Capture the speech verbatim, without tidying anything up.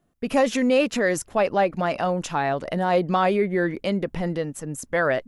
Because your nature is quite like my own child, and I admire your independence and spirit.